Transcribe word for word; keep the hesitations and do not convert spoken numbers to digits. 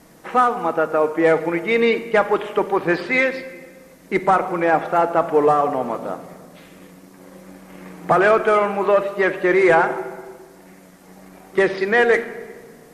θαύματα τα οποία έχουν γίνει και από τις τοποθεσίες υπάρχουν αυτά τα πολλά ονόματα. Παλαιότερον μου δόθηκε ευκαιρία και συνέλεξα